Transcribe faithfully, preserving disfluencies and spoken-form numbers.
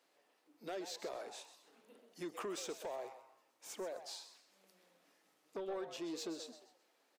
nice guys. You crucify threats. The Lord Jesus